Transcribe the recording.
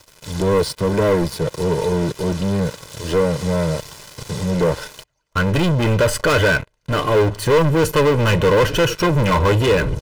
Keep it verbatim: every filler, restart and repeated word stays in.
де ставляються одні вже на нулях. Андрій Біндас каже, на аукціон виставив найдорожче, що в нього є.